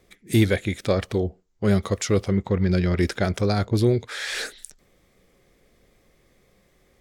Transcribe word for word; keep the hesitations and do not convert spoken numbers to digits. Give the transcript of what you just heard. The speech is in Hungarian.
évekig tartó olyan kapcsolat, amikor mi nagyon ritkán találkozunk.